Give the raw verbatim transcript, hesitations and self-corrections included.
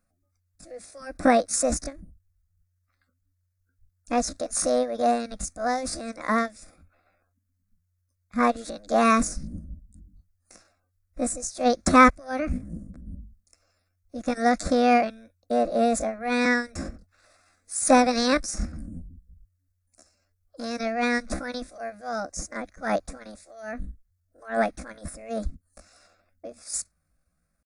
through four-plate system. As you can see, we get an explosion of hydrogen gas. This is straight tap water. You can look here and it is around seven amps and around twenty-four volts, not quite twenty-four, more like twenty-three. We've